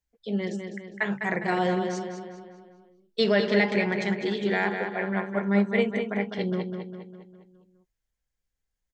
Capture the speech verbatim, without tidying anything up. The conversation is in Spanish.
que no es tan cargado de dulce. Igual que la crema chantilly, yo la preparo de una forma diferente para que no,